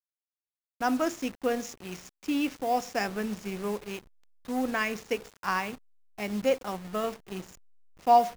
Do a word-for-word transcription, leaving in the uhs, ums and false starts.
Number sequence is T four seven zero eight two nine six I and date of birth is fourth